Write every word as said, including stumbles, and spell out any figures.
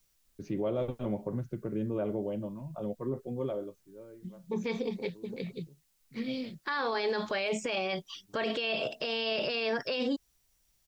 pues igual a lo mejor me estoy perdiendo de algo bueno, ¿no? A lo mejor le pongo la velocidad ahí rápido y me reduce tanto. Ah, bueno, puede ser, porque eh, eh, es